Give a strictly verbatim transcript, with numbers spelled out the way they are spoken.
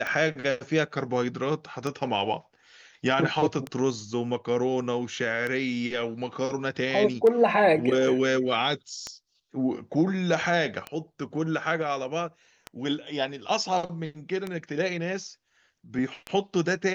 حاجة فيها كربوهيدرات حاططها مع بعض. يعني حاطط رز ومكرونة وشعرية ومكرونة حاطط تاني كل و... حاجة. و... وعدس وكل حاجة، حط كل حاجة على بعض. وال... يعني الأصعب من كده إنك تلاقي ناس بيحطوا ده